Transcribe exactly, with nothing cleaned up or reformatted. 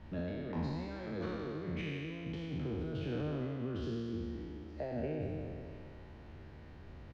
University.